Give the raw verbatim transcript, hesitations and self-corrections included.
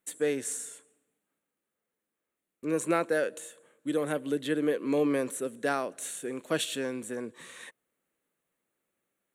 space. And it's not that we don't have legitimate moments of doubt and questions and